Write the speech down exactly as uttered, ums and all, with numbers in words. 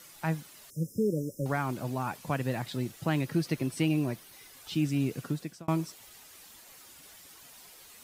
I've played around a lot, quite a bit actually, playing acoustic and singing like cheesy acoustic songs.